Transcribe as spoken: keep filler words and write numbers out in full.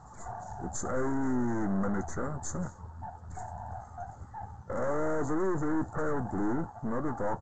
It's a miniature, it's a uh, very, very pale blue, not a dark